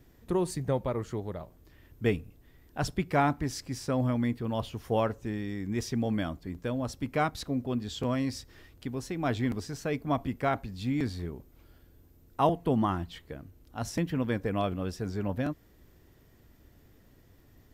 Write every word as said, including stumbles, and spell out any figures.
trouxe então para o show rural? Bem, as picapes que são realmente o nosso forte nesse momento. Então, as picapes com condições que você imagina, você sair com uma picape diesel automática a cento e noventa e nove mil novecentos e noventa